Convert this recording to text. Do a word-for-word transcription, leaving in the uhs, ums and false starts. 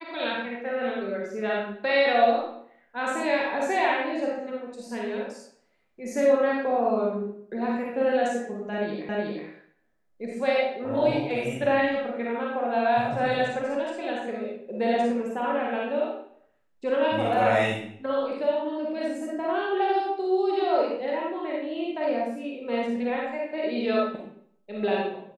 con la gente de la universidad, pero hace, hace años, ya tiene muchos años, hice una con la gente de la secundaria. Y fue muy Oh, ok. extraño porque no me acordaba, o sea, de las personas que las que me- de las que me estaban hablando, yo no me Ni por acordaba. ahí. No, y todo el mundo pues se sentaba a un lado tuyo, y era morenita y así, y me describían gente y yo en blanco.